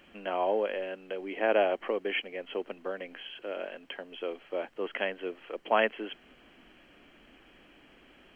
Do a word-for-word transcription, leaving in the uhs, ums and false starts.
No, and uh, we had a prohibition against open burnings uh, in terms of uh, those kinds of appliances